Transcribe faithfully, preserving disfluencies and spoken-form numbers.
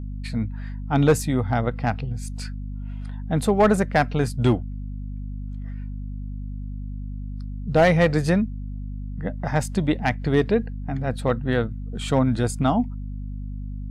unless you have a catalyst. And so, what does a catalyst do? Dihydrogen has to be activated, and that is what we have shown just now.